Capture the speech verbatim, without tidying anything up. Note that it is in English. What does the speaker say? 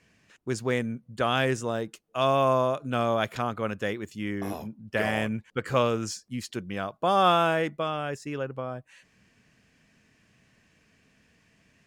was when Di is like, oh, no, I can't go on a date with you, oh, Dan, God. because you stood me up. Bye, bye, see you later, bye.